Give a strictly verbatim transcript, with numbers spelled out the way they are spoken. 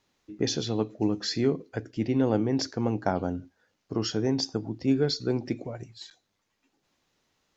peces a la col·lecció adquirint elements que mancaven, procedents de botigues d'antiquaris.